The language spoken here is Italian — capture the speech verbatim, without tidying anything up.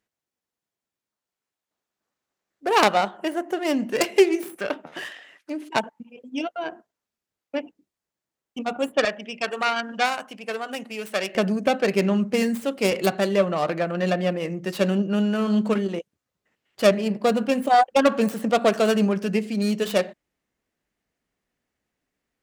Brava, esattamente, hai visto? Infatti io que sì, ma questa è la tipica domanda tipica domanda in cui io sarei caduta perché non penso che la pelle è un organo nella mia mente, cioè non non non colle cioè mi quando penso a organo penso sempre a qualcosa di molto definito, cioè